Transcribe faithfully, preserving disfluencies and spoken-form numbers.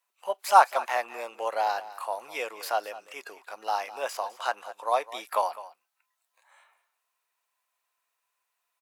พบซากกำแพงเมืองโบราณของเยรูซาเล็มที่ถูกทำลายเมื่อ สองพันหกร้อย ปีก่อน